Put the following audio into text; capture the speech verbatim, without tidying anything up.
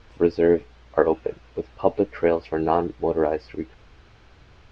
reserve are open, with public trails for non-motorized recreation.